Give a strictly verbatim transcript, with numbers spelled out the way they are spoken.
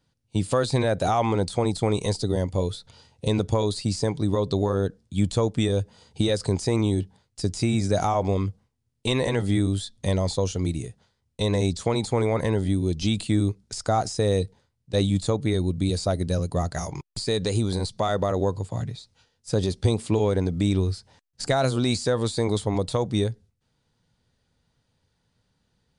He first hinted at the album in a twenty twenty Instagram post. In the post, he simply wrote the word utopia. He has continued to tease the album in interviews and on social media. In a twenty twenty-one interview with G Q, Scott said that Utopia would be a psychedelic rock album. He said that he was inspired by the work of artists such as Pink Floyd and the Beatles. Scott has released several singles from Utopia,